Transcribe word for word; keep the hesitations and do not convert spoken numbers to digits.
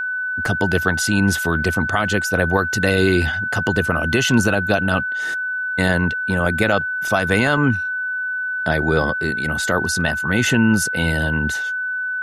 a couple different scenes for different projects that I've worked today, a couple different auditions that I've gotten out. And, you know, I get up five a.m., I will, you know, start with some affirmations and